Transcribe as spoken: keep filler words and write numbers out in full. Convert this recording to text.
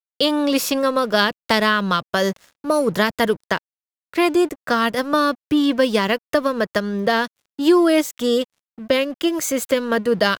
ꯏꯪ ꯂꯤꯁꯤꯡ ꯑꯃꯒ ꯇꯔꯥꯃꯥꯄꯜ ꯃꯧꯗ꯭ꯔꯥꯇꯔꯨꯛꯇ ꯀ꯭ꯔꯦꯗꯤꯠ ꯀꯥꯔꯗ ꯑꯃ ꯄꯤꯕ ꯌꯥꯔꯛꯇꯕ ꯃꯇꯝꯗ ꯌꯨ. ꯑꯦꯁ. ꯒꯤ ꯕꯦꯡꯀꯤꯡ ꯁꯤꯁꯇꯦꯝ ꯑꯗꯨꯗ